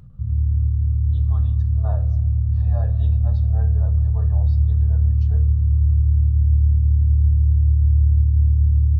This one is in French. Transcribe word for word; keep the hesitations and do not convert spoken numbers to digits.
Hippolyte Maz créa Ligue nationale de la prévoyance et de la mutualité.